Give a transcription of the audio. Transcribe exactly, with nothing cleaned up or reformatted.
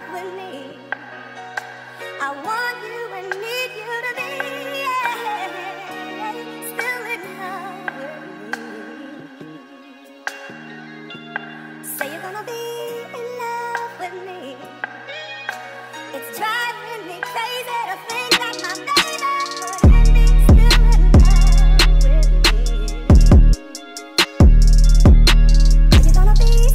with me. I want you and need you to be, yeah, still in love with me. Say you're gonna be in love with me. It's driving me crazy to think that my baby couldn't be still in love with me. Are you gonna be